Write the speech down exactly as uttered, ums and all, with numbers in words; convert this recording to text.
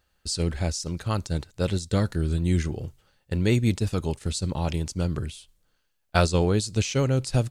episode has some content that is darker than usual and may be difficult for some audience members. As always, the show notes have